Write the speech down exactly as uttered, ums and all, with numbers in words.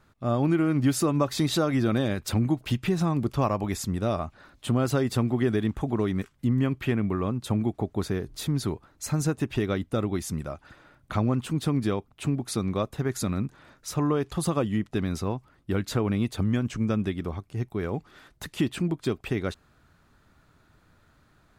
아, 오늘은 뉴스 언박싱 시작하기 전에 전국 비 피해 상황부터 알아보겠습니다. 주말 사이 전국에 내린 폭우로 인해 인명피해는 물론 전국 곳곳에 침수, 산사태 피해가 잇따르고 있습니다. 강원 충청 지역 충북선과 태백선은 선로에 토사가 유입되면서 열차 운행이 전면 중단되기도 했고요. 특히 충북 지역 피해가